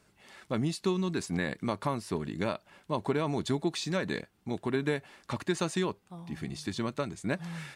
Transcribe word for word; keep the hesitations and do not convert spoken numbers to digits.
まあ、民主党のですね、まあ、菅総理が、まあ、これはもう上告しないでもうこれで確定させようっていうふうにしてしまったんですね。